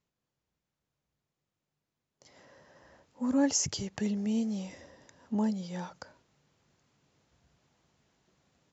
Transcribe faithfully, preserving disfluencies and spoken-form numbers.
уральские пельмени маньяк